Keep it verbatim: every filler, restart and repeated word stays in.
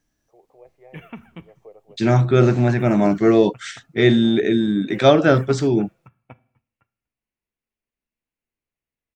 ¿Cómo, cómo decía él? No me acuerdo cómo Yo no decía me él. acuerdo cómo hacía con la mano, pero el, el, el cabrón te da pues su,